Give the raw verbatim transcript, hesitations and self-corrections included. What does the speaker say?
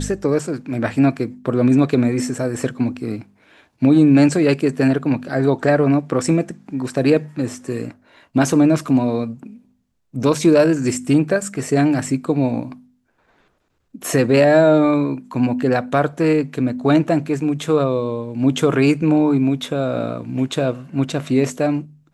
sé, todo eso, me imagino que por lo mismo que me dices ha de ser como que muy inmenso y hay que tener como que algo claro, ¿no? Pero sí me te- gustaría, este, más o menos como dos ciudades distintas que sean así como se vea como que la parte que me cuentan que es mucho, mucho ritmo y mucha, mucha, mucha fiesta,